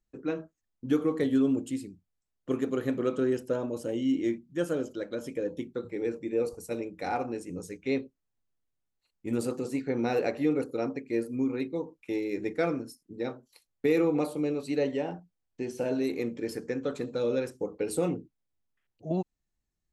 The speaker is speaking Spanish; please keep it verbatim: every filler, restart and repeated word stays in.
plan, yo creo que ayudó muchísimo. Porque, por ejemplo, el otro día estábamos ahí, eh, ya sabes, la clásica de TikTok que ves videos que salen carnes y no sé qué. Y nosotros, hijo de madre, aquí hay un restaurante que es muy rico que de carnes, ¿ya? Pero más o menos ir allá te sale entre setenta, ochenta dólares por persona. Uh,